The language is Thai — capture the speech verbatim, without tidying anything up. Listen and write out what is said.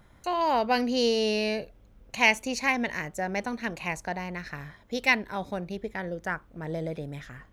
ก็บางทีแคสที่ใช่มันอาจจะไม่ต้องทำแคสก็ได้นะคะพี่กันเอาคนที่พี่กันรู้จักมาเล่นเลยดีไหมคะ